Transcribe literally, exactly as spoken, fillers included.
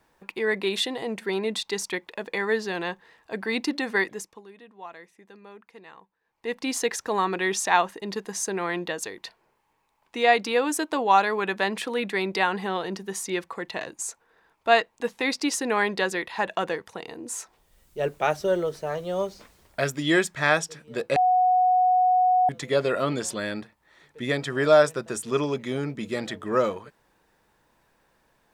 Irrigation and Drainage District of Arizona agreed to divert this polluted water through the Mode Canal, fifty-six kilometers south into the Sonoran Desert. The idea was that the water would eventually drain downhill into the Sea of Cortez, but the thirsty Sonoran Desert had other plans. Y al paso de los años, as the years passed, the who together owned this land began to realize that this little lagoon began to grow.